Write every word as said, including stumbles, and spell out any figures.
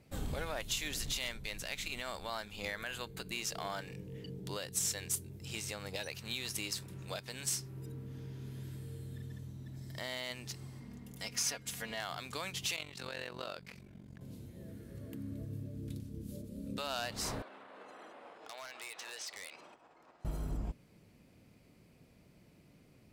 What if I choose the champions? Actually, you know what, while I'm here, I might as well put these on Blitz, since he's the only guy that can use these weapons. And, except for now, I'm going to change the way they look. But, I want him to get to this screen.